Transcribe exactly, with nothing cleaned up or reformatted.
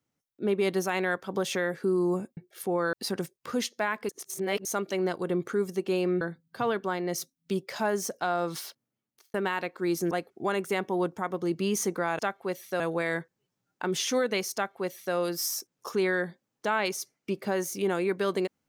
maybe a designer or publisher who, for sort of pushed back something that would improve the game or colorblindness because of thematic reasons. Like one example would probably be Sagrada, stuck with the, where I'm sure they stuck with those clear dice because, you know, you're building